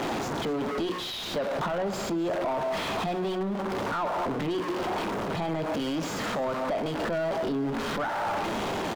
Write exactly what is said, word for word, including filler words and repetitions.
to ditch the policy of handing out big penalties for technical infractions.